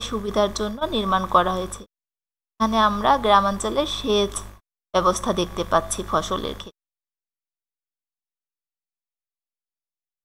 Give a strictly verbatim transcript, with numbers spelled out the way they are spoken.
সুবিধার জন্য নির্মাণ করা হয়েছে। এখানে আমরা গ্রামাঞ্চলে সেচ ব্যবস্থা দেখতে পাচ্ছি ফসলের ক্ষেত্রে।